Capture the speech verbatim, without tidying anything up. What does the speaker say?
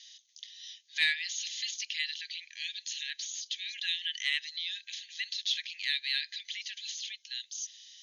Various sophisticated-looking urban types stroll down an avenue of a vintage-looking area completed with street lamps.